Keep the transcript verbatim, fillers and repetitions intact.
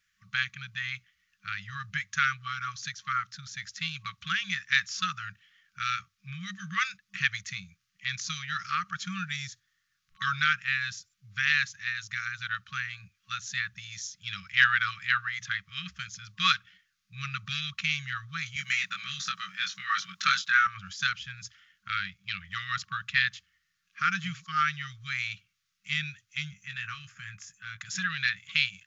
back in the day. Uh, you were a big-time wideout, six five, two sixteen, but playing it at Southern, uh, more of a run-heavy team. And so your opportunities are not as vast as guys that are playing, let's say, at these, you know, air-it-out, air-raid-type offenses. But when the ball came your way, you made the most of it as far as with touchdowns, receptions, uh, you know, yards per catch. How did you find your way in in, in an offense, uh, considering that, hey,